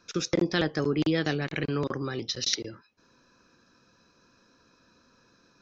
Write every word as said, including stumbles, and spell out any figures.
Sustenta la teoria de la renormalització.